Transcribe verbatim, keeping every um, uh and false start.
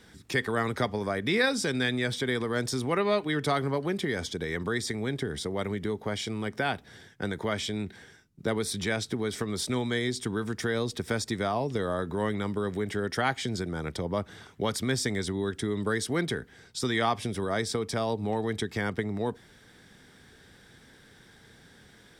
kick around a couple of ideas. And then yesterday, Lorenz says, what about, we were talking about winter yesterday, embracing winter. So why don't we do a question like that? And the question that was suggested was, from the snow maze to river trails to festival, there are a growing number of winter attractions in Manitoba. What's missing as we work to embrace winter? So the options were ice hotel, more winter camping, more...